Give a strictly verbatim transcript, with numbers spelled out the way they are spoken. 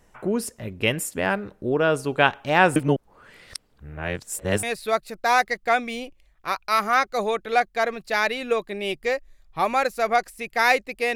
Akkus ergänzt werden oder sogar ersetzt. स्वच्छताक कमी आ अहाँक होटलक कर्मचारी लोकनिक हमर सभक शिकायत के